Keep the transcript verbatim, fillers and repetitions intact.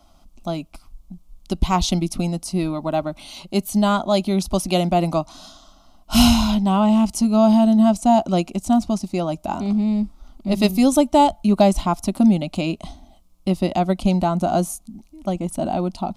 like the passion between the two or whatever. It's not like you're supposed to get in bed and go, oh, now I have to go ahead and have sex. Like, it's not supposed to feel like that. Mm-hmm. Mm-hmm. If it feels like that, you guys have to communicate. If it ever came down to us, like I said, I would talk